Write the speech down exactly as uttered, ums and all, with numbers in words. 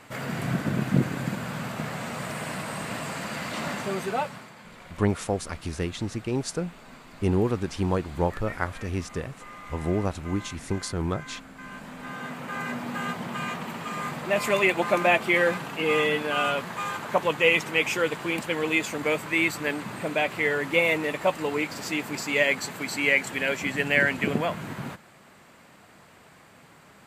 Close it up. Bring false accusations against her, in order that he might rob her after his death of all that of which he thinks so much. And that's really it. We'll come back here in uh, a couple of days to make sure the queen's been released from both of these, and then come back here again in a couple of weeks to see if we see eggs. If we see eggs, we know she's in there and doing well.